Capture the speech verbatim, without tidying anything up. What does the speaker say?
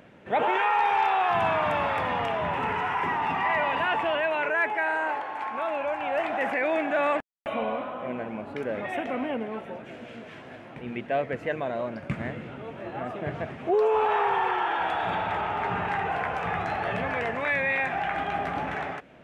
¡Rápido! ¡Qué golazo de Barraca! No duró ni veinte segundos. Una hermosura. De... Pasé también, ojo. Invitado especial Maradona. ¿eh? ¡Uh! El número nueve.